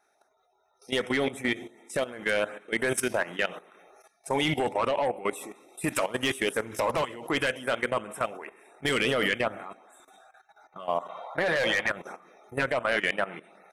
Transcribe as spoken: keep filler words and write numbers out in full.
你也不用去像那个维根斯坦一样，从英国跑到澳国去，去找那些学生，找到以后跪在地上跟他们忏悔，没有人要原谅他，啊，没有人要原谅他，你要干嘛要原谅你？